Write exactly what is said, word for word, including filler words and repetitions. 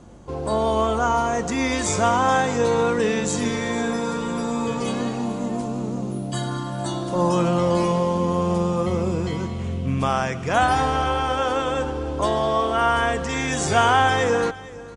All I desire is you, oh Lord, my God, all I desire